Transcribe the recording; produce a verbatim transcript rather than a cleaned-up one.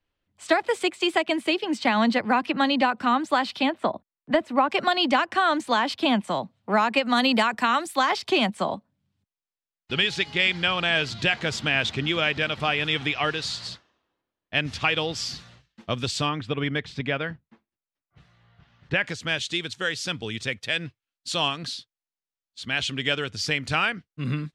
Start the sixty second savings challenge at rocketmoney.com slash cancel. That's rocketmoney.com slash cancel. rocketmoney.com slash cancel. The music game known as Deca Smash. Can you identify any of the artists and titles of the songs that will be mixed together? Deca Smash, Steve, it's very simple. You take ten songs, smash them together at the same time, mm-hmm.